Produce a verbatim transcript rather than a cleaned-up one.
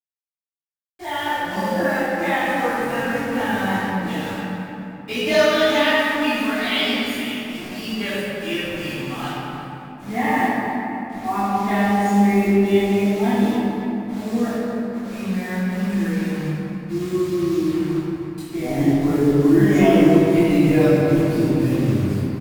It doesn't have to be for anything. You can just give me money. Yeah. Walking down the street and give me money. Or the American dream. Ooh. Yeah.